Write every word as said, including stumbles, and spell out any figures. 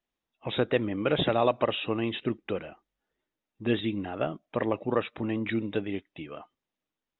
El setè membre serà la persona instructora, designada per la corresponent junta directiva.